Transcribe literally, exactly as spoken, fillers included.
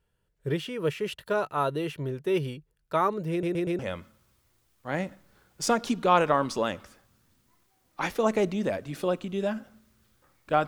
ऋषि वशिष्ठ का आदेश मिलते ही Kamdhenu him, right? Let's not keep God at arm's length. I feel like I do that. Do you feel like you do that? God